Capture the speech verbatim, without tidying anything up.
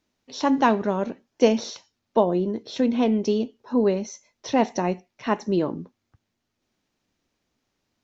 Llandawror, dull, boen, llwynhendy, powys, trefdraeth, cadmiwm.